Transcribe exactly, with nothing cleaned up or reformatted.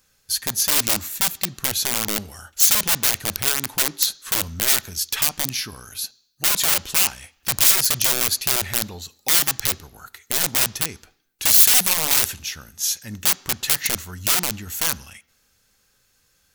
could save you fifty percent or more simply by comparing quotes from America's top insurers. Once you apply, the Policy Generalist team handles all the paperwork and red tape to save on life insurance and get protection for you and your family.